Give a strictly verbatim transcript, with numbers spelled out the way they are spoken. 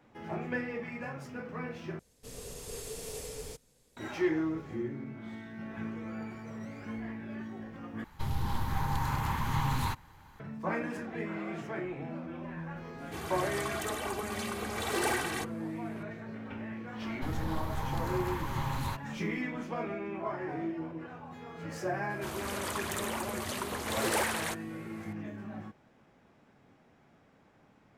And maybe that's the pressure. Could you refuse? Fine as it bees rain, fine as up the wind. She was lost child, she was running wild. She sat as well as the voice.